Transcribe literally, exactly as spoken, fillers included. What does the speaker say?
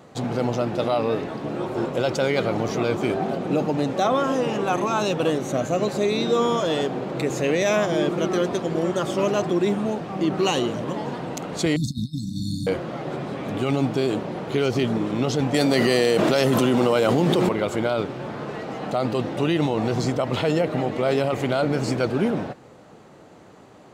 Empecemos a enterrar el hacha de guerra, como suele decir. Lo comentabas en la rueda de prensa, se ha conseguido eh, que se vea eh, prácticamente como una sola turismo y playa, ¿no? Sí. Eh, yo no te, quiero decir, no se entiende que playas y turismo no vayan juntos, porque al final tanto turismo necesita playas como playas al final necesita turismo.